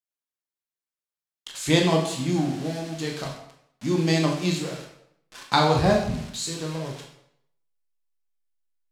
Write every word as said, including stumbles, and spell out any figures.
Fear not, you warm Jacob, you men of Israel. I will help you, say the Lord.